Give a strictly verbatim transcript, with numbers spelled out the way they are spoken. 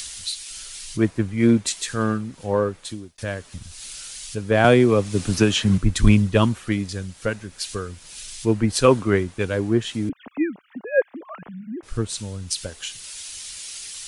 with the view to turn or to attack him. The value of the position between Dumfries and Fredericksburg will be so great that I wish you personal inspection.